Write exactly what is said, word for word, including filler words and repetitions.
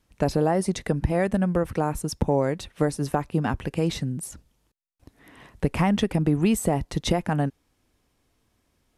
that allows you to compare the number of glasses poured versus vacuum applications. The counter can be reset to check on an